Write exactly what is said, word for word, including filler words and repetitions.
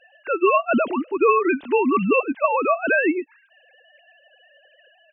كذا ألم الفجار رضوان الله تعالى عليه.